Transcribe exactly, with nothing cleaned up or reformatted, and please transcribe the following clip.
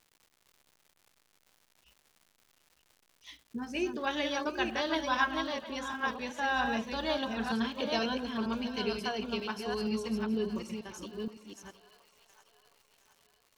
No, sí, tú vas leyendo carteles, vas a leer pieza a pieza la historia y los personajes que te hablan de forma misteriosa de qué pasó en ese mundo y por qué está así.